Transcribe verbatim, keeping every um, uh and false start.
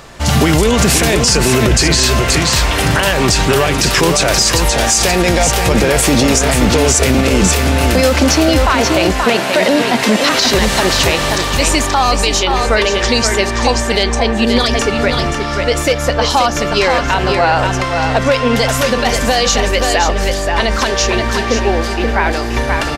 We will defend civil liberties and the right to protest. Standing up for the refugees and those in need. We will continue fighting to make Britain a compassionate country. This is our vision for an inclusive, confident and united Britain that sits at the heart of Europe and the world. A Britain that's the best version of itself and a country we can all be proud of.